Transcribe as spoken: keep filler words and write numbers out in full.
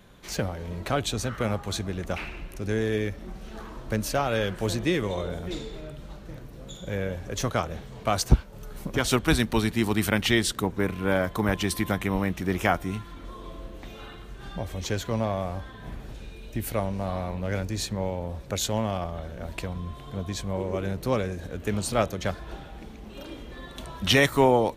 Sì, ma in calcio è sempre una possibilità, tu devi pensare positivo e, e, e giocare, basta. Ti ha sorpreso in positivo Di Francesco per uh, come ha gestito anche i momenti delicati? Oh, Francesco è una, Di Fra una, una grandissima persona e anche un grandissimo allenatore, è dimostrato già. Dzeko